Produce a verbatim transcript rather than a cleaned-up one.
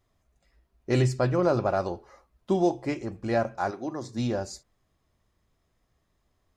El español Alvarado tuvo que emplear algunos días